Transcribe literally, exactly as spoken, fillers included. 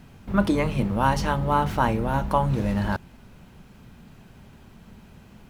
เมื่อกี้ยังเห็นว่าช่างว่าไฟว่ากล้องอยู่เลยนะครับ